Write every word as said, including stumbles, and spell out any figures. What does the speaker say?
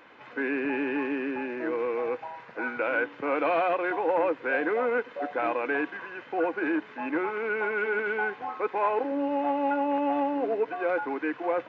Laisse l'arbre zen, car les buissons épineux t'auront bientôt décoiffés.